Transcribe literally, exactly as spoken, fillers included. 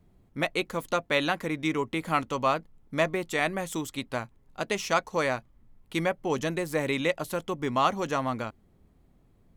ਮੈਂ ਇੱਕ ਹਫ਼ਤਾ ਪਹਿਲਾਂ ਖ਼ਰੀਦੀ ਰੋਟੀ ਖਾਣ ਤੋਂ ਬਾਅਦ ਮੈਂ ਬੇਚੈਨ ਮਹਿਸੂਸ ਕੀਤਾ ਅਤੇ ਸ਼ੱਕ ਹੋਇਆ ਕਿ ਮੈਂ ਭੋਜਨ ਦੇ ਜ਼ਹਿਰੀਲੇ ਅਸਰ ਤੋਂ ਬਿਮਾਰ ਹੋ ਜਾਵਾਂਗਾ।